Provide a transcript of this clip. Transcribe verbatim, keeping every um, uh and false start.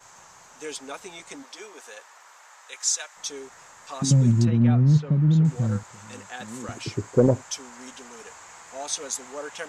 there's nothing you can do with it except to possibly take out some, some water and add fresh to re-dilute it. Also, as the water temperature